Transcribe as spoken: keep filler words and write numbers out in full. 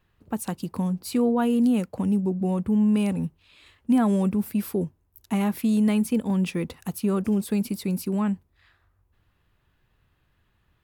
pàtàkì kan tí ó wáyé ní ẹ̀ẹ̀kan ní gbogbo ọdún mẹ́rin ní àwọn ọdún fífò àyàfi nineteen hundred àti ọdún twenty twenty-one.